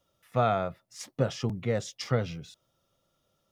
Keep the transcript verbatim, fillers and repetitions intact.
five special guest treasures.